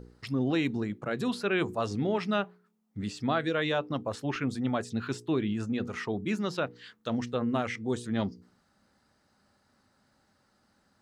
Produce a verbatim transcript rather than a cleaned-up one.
лейблы и продюсеры, возможно, весьма вероятно, послушаем занимательных историй из недр шоу-бизнеса, потому что наш гость в нем